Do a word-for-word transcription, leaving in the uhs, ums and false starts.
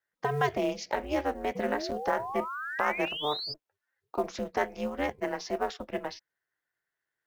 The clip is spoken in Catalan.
Tanmateix, havia d'admetre la ciutat de Paderborn com ciutat lliure de la seva supremacia.